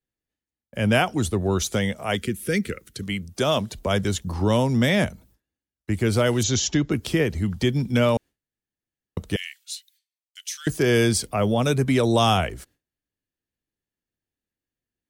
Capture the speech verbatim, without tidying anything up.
And that was the worst thing I could think of, to be dumped by this grown man because I was a stupid kid who didn't know games. The truth is, I wanted to be alive.